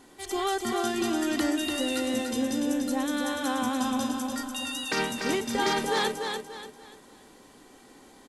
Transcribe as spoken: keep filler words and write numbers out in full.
Squad for you to settle down. It doesn't